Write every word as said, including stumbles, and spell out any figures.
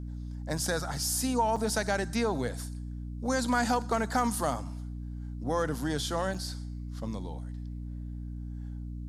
and says, I see all this I got to deal with. Where's my help going to come from? Word of reassurance from the Lord.